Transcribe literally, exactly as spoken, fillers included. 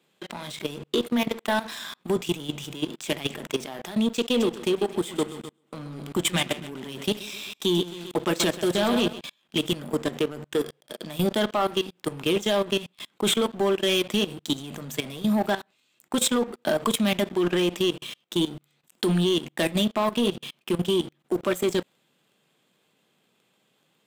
पहुंच गए। एक मेंढक था, वो धीरे धीरे चढ़ाई करते जा रहा था। नीचे के लोग थे, वो कुछ लोग कुछ मेंढक बोल रहे थे कि ऊपर चढ़ तो जाओगे लेकिन उतरते वक्त नहीं उतर पाओगे, तुम गिर जाओगे। कुछ लोग बोल रहे थे कि ये तुमसे नहीं होगा। कुछ लोग कुछ मेंढक बोल रहे थे कि तुम ये कर नहीं पाओगे क्योंकि ऊपर से जब